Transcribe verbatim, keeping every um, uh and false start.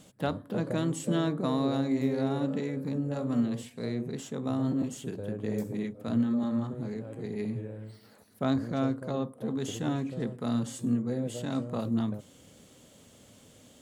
Tapta Kansana Gauragirade Vrindavanashve Vishavanusita Devi Panamama Haripe Vakha Kalpta Vishakripa Snivesha Padnam